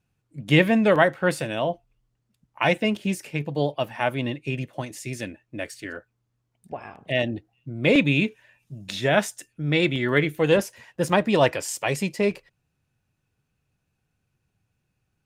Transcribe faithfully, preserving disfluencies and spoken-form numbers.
given the right personnel, I think he's capable of having an eighty point season next year. Wow. And maybe, just maybe, you ready for this? This might be like a spicy take.